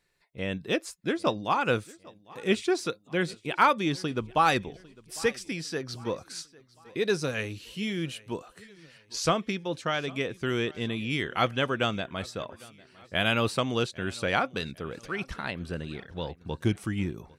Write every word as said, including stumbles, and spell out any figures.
And it's there's a lot of it's just there's obviously the Bible, sixty-six books. It is a huge book. Some people try to get through it in a year. I've never done that myself. And I know some listeners say I've been through it three times in a year. Well, well, good for you.